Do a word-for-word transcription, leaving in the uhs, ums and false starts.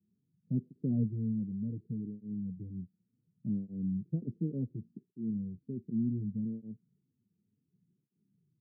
exercising, I've been meditating, I've been um, trying to stay off of, you know, social media in general.